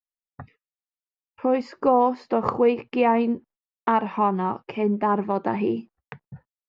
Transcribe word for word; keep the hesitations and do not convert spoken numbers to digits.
Rhoes gost o chweigiau'n ar honno cyn darfod â hi.